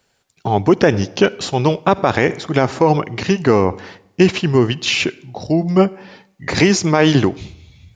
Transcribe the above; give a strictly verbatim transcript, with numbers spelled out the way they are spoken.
En botanique, son nom apparaît sous la forme Grigor Efimovitch Groom Grzymajlo.